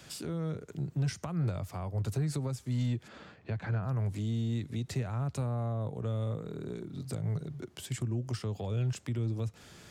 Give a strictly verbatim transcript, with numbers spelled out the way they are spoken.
äh, eine spannende Erfahrung. Tatsächlich sowas wie, ja, keine Ahnung, wie, wie Theater oder äh, sozusagen psychologische Rollenspiele oder sowas.